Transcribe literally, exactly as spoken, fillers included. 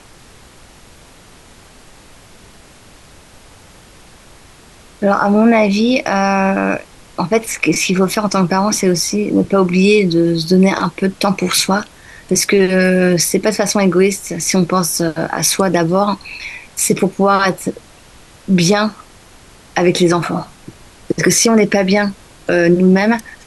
Alors, à mon avis, euh, en fait, ce que- ce qu'il faut faire en tant que parent, c'est aussi ne pas oublier de se donner un peu de temps pour soi, parce que euh, c'est pas de façon égoïste. Si on pense euh, à soi d'abord, c'est pour pouvoir être bien avec les enfants. Parce que si on n'est pas bien euh, nous-mêmes,